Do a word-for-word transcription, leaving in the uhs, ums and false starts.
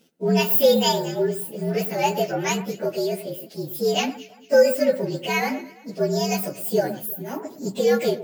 una cena en un, en un restaurante romántico que ellos quisieran, todo eso lo publicaban y ponían las opciones, ¿no? Y creo que